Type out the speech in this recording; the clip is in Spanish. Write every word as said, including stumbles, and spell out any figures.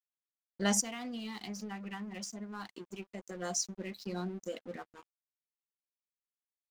La serranía es la gran reserva hídrica de la subregión de Urabá.